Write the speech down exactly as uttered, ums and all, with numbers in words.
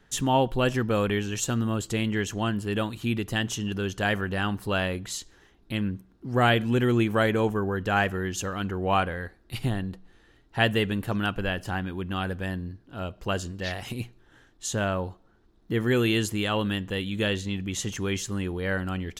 Small pleasure boaters are some of the most dangerous ones. They don't heed attention to those diver down flags and ride literally right over where divers are underwater. And had they been coming up at that time, it would not have been a pleasant day. So it really is the element that you guys need to be situationally aware and on your